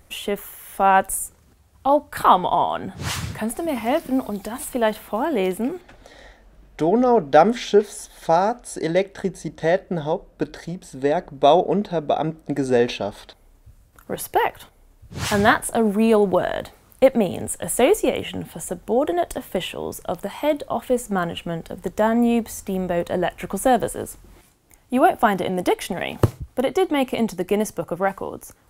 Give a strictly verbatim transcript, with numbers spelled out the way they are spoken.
Schifffahrts... Oh, come on. Kannst du mir helfen und das vielleicht vorlesen? Donau-Dampfschifffahrts-Elektrizitäten-Hauptbetriebswerk Bauunterbeamtengesellschaft. Respect. And that's a real word. It means Association for Subordinate Officials of the Head Office Management of the Danube Steamboat Electrical Services. You won't find it in the dictionary, but it did make it into the Guinness Book of Records,